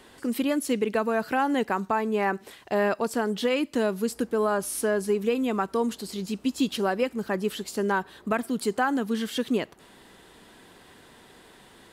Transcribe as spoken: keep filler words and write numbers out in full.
конференции береговой охраны компания OceanJade выступила с заявлением о том, что среди пяти человек, находившихся на борту «Титана», выживших нет.